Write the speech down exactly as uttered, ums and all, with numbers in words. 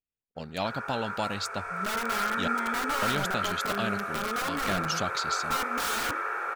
on jalkapallon parista ja on jostain syystä aina kun on käynyt Saksassa,